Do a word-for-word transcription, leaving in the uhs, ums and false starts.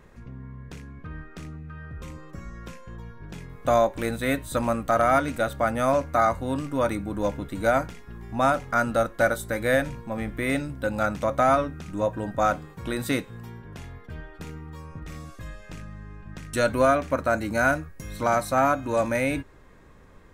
Top clean sheet sementara Liga Spanyol tahun dua ribu dua puluh tiga, Marc-Andre ter Stegen memimpin dengan total dua puluh empat clean sheet. Jadwal pertandingan Selasa dua Mei